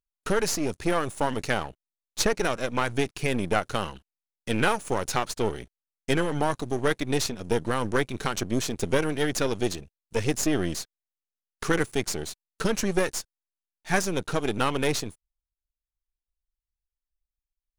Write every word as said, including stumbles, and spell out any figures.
courtesy of P R and Farmer Cow. Check it out at my vic candy dot com. And now for our top story. In a remarkable recognition of their groundbreaking contribution to veterinary television, the hit series, Critter Fixers, Country Vets has earned a coveted nomination